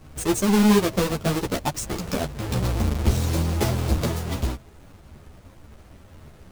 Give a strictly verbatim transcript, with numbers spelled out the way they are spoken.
Sincerely, that they were going to get upset.